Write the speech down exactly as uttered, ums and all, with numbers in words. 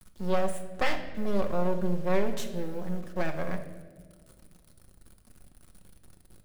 Yes, that may all be very true and clever,